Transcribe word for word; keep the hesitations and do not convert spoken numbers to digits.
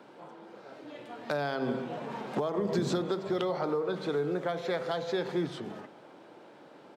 waa runtii soo dadkii hore waxaa la odhan jiray ninkaa sheekhaa sheekhiisu